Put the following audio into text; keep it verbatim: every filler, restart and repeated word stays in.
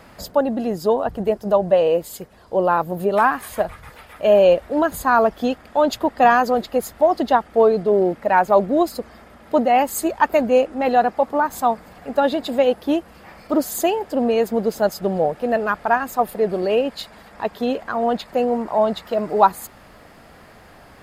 disponibilizou aqui dentro da U B S Olavo Vilaça é, uma sala aqui onde que o CRAS, onde que esse ponto de apoio do CRAS Augusto pudesse atender melhor a população. Então a gente veio aqui para o centro mesmo do Santos Dumont, aqui na Praça Alfredo Leite, aqui onde tem um, onde que é o acesso